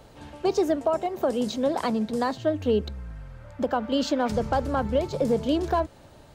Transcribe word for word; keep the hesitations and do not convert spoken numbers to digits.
which is important for regional and international trade. The completion of the Padma Bridge is a dream come